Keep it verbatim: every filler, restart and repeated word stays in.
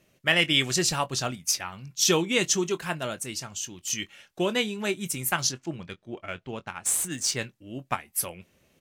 Melody， 我是十号捕手李强。九月初就看到了这项数据，国内因为疫情丧失父母的孤儿多达四千五百宗。